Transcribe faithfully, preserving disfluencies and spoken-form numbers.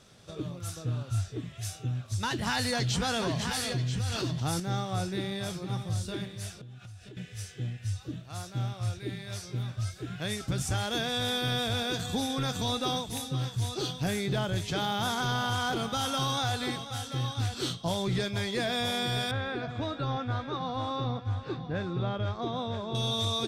من علي اکبر با انا علی ابن حسین انا علی ابن ای پسر خون خدا ای در کربلا علی آینه خدا نما دلبر آ